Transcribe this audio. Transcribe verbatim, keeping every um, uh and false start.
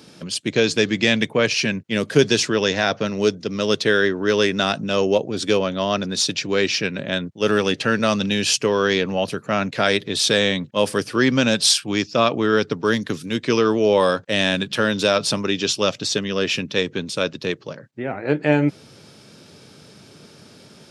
because they began to question, you know, could this really happen? Would the military really not know what was going on in the situation? And literally turned on the news story, and Walter Cronkite is saying, well, for three minutes, we thought we were at the brink of nuclear war, and it turns out somebody just left a simulation tape inside the tape player. Yeah, and, and